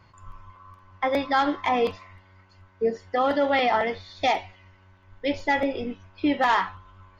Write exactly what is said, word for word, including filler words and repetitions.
At a young age, he stowed away on a ship which landed in Cuba.